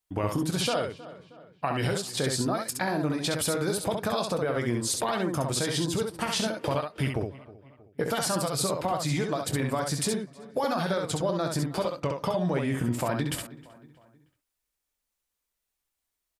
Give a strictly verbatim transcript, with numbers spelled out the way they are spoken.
Welcome to the show. I'm your host, Jason Knight, and on each episode of this podcast, I'll be having inspiring conversations with passionate product people. If that sounds like the sort of party you'd like to be invited to, why not head over to one night in product dot com where you can find it.